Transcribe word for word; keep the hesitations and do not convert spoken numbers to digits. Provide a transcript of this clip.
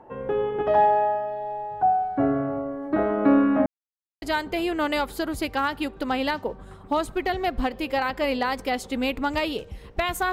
जानते ही उन्होंने अफसरों से कहा कि उक्त महिला को हॉस्पिटल में भर्ती कराकर इलाज का एस्टीमेट मंगाइए। पैसा